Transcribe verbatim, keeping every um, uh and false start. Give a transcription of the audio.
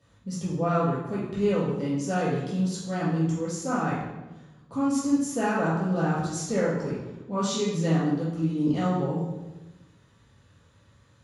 Mister Wilder, quite pale with anxiety, came scrambling to her side. Constance sat up and laughed hysterically while she examined a bleeding elbow.